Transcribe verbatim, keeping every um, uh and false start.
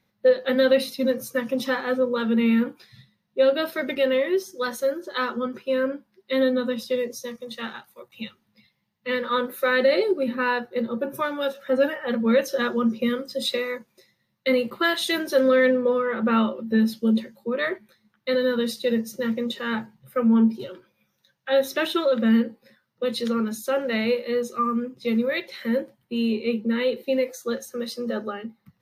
The, another student snack and chat at eleven a.m. Yoga for beginners lessons at one p.m. and another student snack and chat at four p.m. And on Friday, we have an open forum with President Edwards at one p.m. to share any questions and learn more about this winter quarter, and another student snack and chat from one p.m. A special event, which is on a Sunday, is on January tenth, the Ignite Phoenix Lit submission deadline.